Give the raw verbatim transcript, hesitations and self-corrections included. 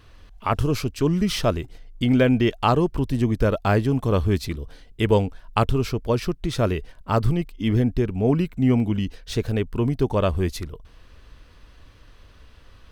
আঠারোশো চল্লিশ সালে ইংল্যান্ডে আরও প্রতিযোগিতার আয়োজন করা হয়েছিল এবং আঠারোশো পঁয়ষট্টি সালে আধুনিক ইভেন্টের মৌলিক নিয়মগুলি সেখানে প্রমিত করা হয়েছিল।